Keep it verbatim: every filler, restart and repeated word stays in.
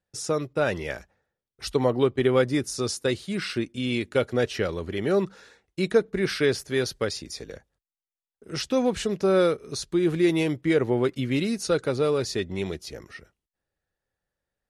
Сантанья, что могло переводиться с Тахиши и как начало времен, и как пришествие Спасителя. Что, в общем-то, с появлением первого иверийца оказалось одним и тем же.